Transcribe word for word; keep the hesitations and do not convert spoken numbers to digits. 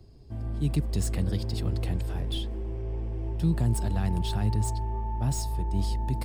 Hier gibt es kein richtig und kein falsch. Du ganz allein entscheidest, was für dich bequem